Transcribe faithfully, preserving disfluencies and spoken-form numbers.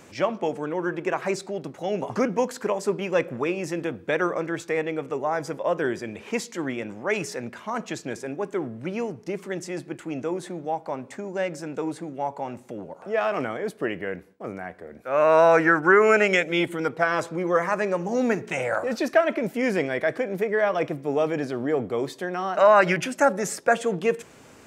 jump over in order to get a high school diploma. Good books could also be like ways into better understanding of the lives of others, and history and race and consciousness, and what the real difference is between those who walk on two legs and those who walk on four. Yeah, I don't know, it was pretty good. It wasn't that good. Oh, you're ruining it, me from the past. We were having a moment there. It's just kind of confusing. Like, I couldn't figure out like if Beloved is a real ghost or not. Oh, you just have this special gift.